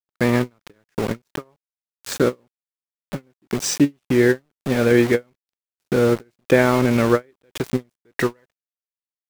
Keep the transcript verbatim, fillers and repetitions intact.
fan, not the actual install. So, I don't know if you can see here. Yeah, there you go. So there's down and the right. That just means the direct